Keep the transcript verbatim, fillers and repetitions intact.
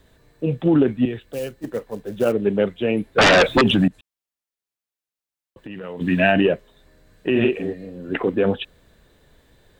un pool di esperti per fronteggiare l'emergenza sia giudiziaria ordinaria e eh, ricordiamoci